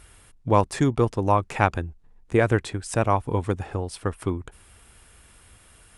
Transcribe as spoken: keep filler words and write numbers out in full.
While two built a log cabin, the other two set off over the hills for food.